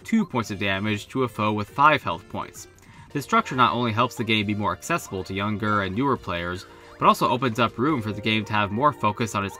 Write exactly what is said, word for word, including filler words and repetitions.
two points of damage to a foe with five health points. This structure not only helps the game be more accessible to younger and newer players, but also opens up room for the game to have more focus on its